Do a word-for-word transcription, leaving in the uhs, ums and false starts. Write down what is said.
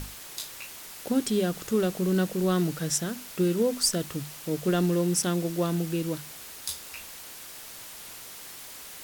Kkooti yakutuula ku lunaku lwa Mukasa lwe lwokusatu okulamula omusango gwa Mugerwa.